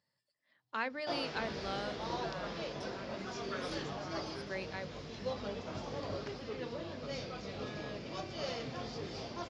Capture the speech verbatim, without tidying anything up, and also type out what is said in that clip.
I really I love, um, documentaries, technology is great, I